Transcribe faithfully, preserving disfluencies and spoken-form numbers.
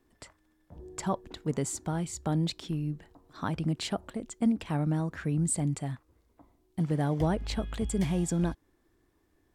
topped with a spice sponge cube, hiding a chocolate and caramel cream centre, and with our white chocolate and hazelnut